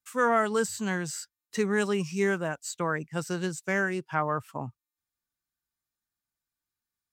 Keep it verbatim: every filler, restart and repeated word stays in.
for our listeners to really hear that story because it is very powerful.